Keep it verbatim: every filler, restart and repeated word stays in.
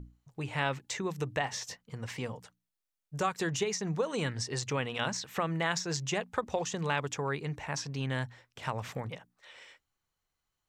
We have two of the best in the field. Doctor Jason Williams is joining us from NASA's Jet Propulsion Laboratory in Pasadena, California.